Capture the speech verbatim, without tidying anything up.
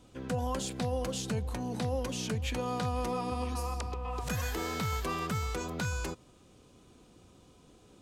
باهاش پشت کوه شکست.